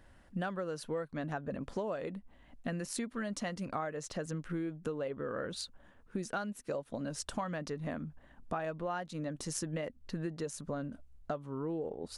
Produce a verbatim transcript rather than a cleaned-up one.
Numberless workmen have been employed, and the superintending artist has improved the laborers, whose unskillfulness tormented him by obliging them to submit to the discipline of rules.